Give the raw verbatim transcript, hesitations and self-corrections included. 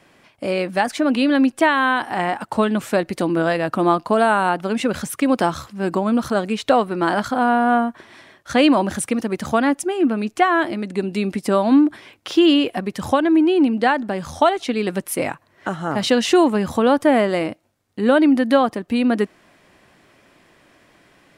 ואז כשמגיעים למיטה, הכל נופל פתאום ברגע, כלומר, כל הדברים שמחזקים אותך, וגורמים לך להרגיש טוב במהלך החיים, או מחזקים את הביטחון העצמי, במיטה הם מתגמדים פתאום, כי הביטחון המיני נמדד ביכולת שלי לבצע. כאשר שוב, היכולות האלה לא נמדדות על פי מדד